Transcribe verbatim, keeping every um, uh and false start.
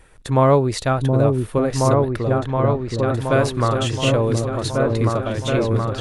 Tomorrow we start with our full estimate load. Tomorrow we start the first March should show us the possibilities of our achievement.